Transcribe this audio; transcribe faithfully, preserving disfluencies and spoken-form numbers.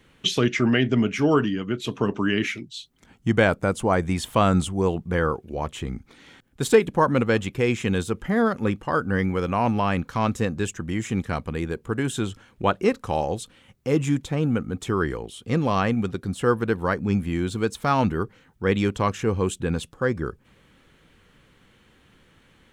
legislature made the majority of its appropriations. You bet. That's why these funds will bear watching. The State Department of Education is apparently partnering with an online content distribution company that produces what it calls edutainment materials, in line with the conservative right-wing views of its founder, radio talk show host Dennis Prager.